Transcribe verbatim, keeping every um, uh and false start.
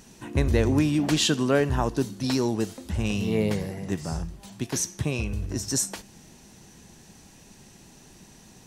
Hindi, we we should learn how to deal with pain, yes. Diba? Because pain is just